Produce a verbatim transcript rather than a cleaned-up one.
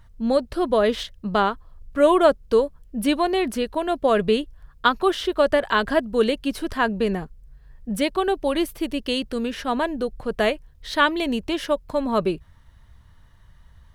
মধ্য বয়স বা প্রৌঢ়ত্ব জীবনের যেকোনো পর্বেই আকস্মিকতার আঘাত বলে কিছু থাকবে না, যেকোনো পরিস্থিতিকেই তুমি সমান দক্ষতায় সামলে নিতে সক্ষম হবে।